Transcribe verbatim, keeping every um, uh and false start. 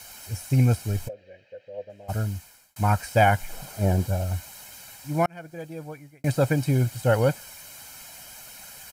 is seamlessly plugs in. Got all the modern mock stack, and uh, you want to have a good idea of what you're getting yourself into to start with.